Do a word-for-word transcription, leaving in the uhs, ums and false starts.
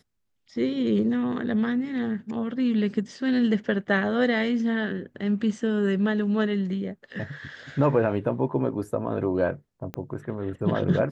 Sí, no, la manera horrible que te suena el despertador, ahí ya empiezo de mal humor el día. No, pues a mí tampoco me gusta madrugar, tampoco es que me guste madrugar,